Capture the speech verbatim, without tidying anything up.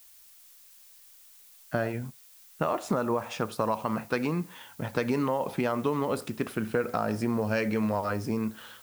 أيوه. لأ أرسنال وحشة بصراحة، محتاجين محتاجين نا في عندهم ناقص كتير في الفرقة، عايزين مهاجم وعايزين